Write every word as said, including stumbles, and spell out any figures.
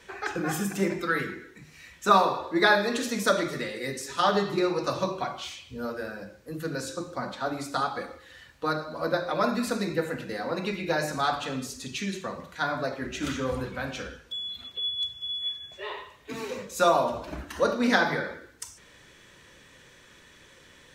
So this is tape three. So we got an interesting subject today. It's how to deal with a hook punch. You know, the infamous hook punch. How do you stop it? But I want to do something different today. I want to give you guys some options to choose from, kind of like your choose your own adventure. So what do we have here?